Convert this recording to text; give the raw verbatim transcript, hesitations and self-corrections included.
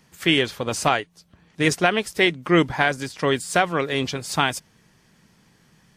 fears for the site. The Islamic State group has destroyed several ancient sites